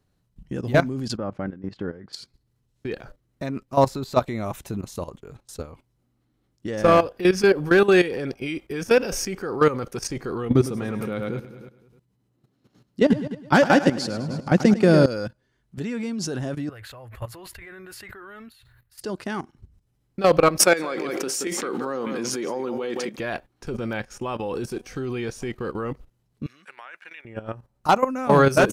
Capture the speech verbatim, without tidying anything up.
Yeah, the yeah. whole movie's about finding Easter eggs. Yeah. And also sucking off to nostalgia, so... Yeah. So, is it really an... E- is it a secret room if the secret room is the main objective? Yeah, I, I think so. I think uh, video games that have you like solve puzzles to get into secret rooms still count. No, but I'm saying like if the secret room is the only way to get to the next level, is it truly a secret room? In my opinion, yeah. I don't know. Or is That's,